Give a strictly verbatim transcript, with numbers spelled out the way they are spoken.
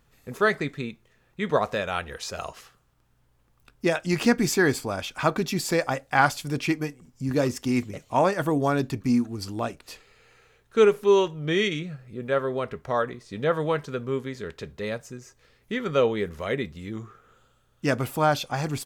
And frankly, Pete, you brought that on yourself. Yeah, you can't be serious, Flash. How could you say I asked for the treatment you guys gave me? All I ever wanted to be was liked. Could have fooled me. You never went to parties. You never went to the movies or to dances, even though we invited you. Yeah, but Flash, I had